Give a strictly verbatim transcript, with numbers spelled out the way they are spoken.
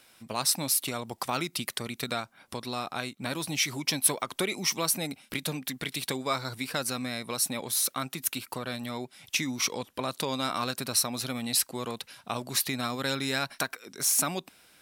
vlastnosti alebo kvality, ktorý teda podľa aj najrôznejších učencov a ktorý už vlastne pri, tom, pri týchto úvahách vychádzame aj vlastne z antických koreňov, či už od Platóna, ale teda samozrejme neskôr od Augustína Aurelia, tak samotný